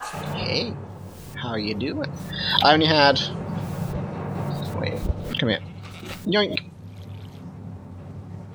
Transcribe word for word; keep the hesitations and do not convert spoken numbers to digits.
Hey, how you doing? I only had... Wait, come here. Yoink!